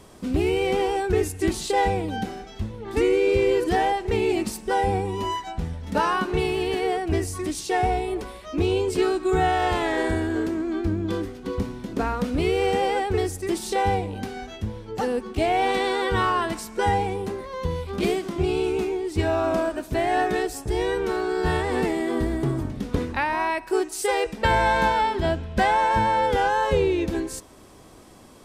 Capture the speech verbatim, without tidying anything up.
Me, Mister Shane, please let me explain. By me, Mister Shane, means you're grand. By me, Mister Shane, again I'll explain. It means you're the fairest in the land. I could say Bella, Bella, even